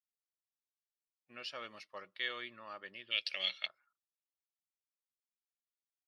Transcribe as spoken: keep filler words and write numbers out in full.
No sabemos por qué hoy no ha venido a trabajar.